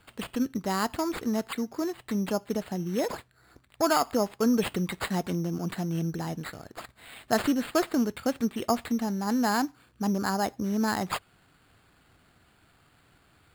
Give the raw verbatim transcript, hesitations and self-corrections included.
bestimmten Datums in der Zukunft den Job wieder verlierst oder ob du auf unbestimmte Zeit in dem Unternehmen bleiben sollst. Was die Befristung betrifft und wie oft hintereinander man dem Arbeitnehmer als